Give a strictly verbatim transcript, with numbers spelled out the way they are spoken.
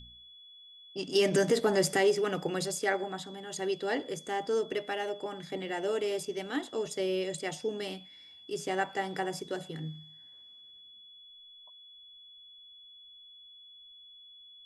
Y, y entonces cuando estáis, bueno, como es así algo más o menos habitual, ¿está todo preparado con generadores y demás o se, o se asume y se adapta en cada situación?